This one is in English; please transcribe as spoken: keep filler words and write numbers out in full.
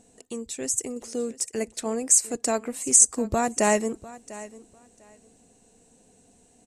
interests include electronics, photography, scuba diving.